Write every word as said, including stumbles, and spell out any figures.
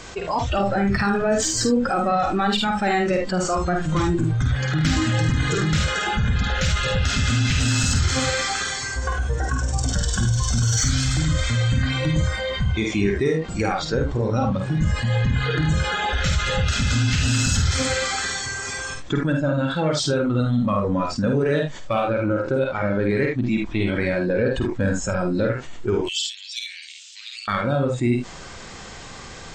Oft auf einem Karnevalszug, aber manchmal feiern wir das auch bei Freunden. Efirde yazda program bakın. Türkmenistan'dan haberçilerimizin maglumatına göre bazarlarda araba gerekmi deyip kıyırıyallere Türkmenistanlılar yok. Araba fi